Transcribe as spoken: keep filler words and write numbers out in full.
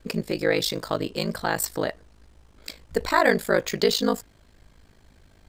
configuration called the in-class flip. The pattern for a traditional